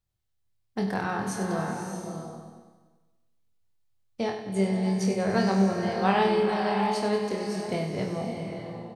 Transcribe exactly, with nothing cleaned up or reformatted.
なんか、その、いや、全然違う。なんかもうね、笑いながら喋ってる時点でもう、